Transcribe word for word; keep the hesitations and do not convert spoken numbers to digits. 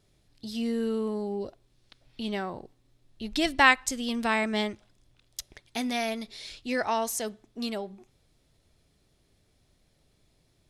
you, you know, you give back to the environment, and then you're also, you know,